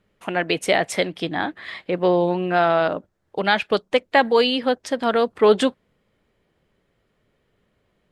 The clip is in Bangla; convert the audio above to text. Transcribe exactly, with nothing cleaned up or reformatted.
ওনার বেঁচে আছেন কিনা। এবং আহ, ওনার প্রত্যেকটা বই হচ্ছে ধরো প্রযুক্তি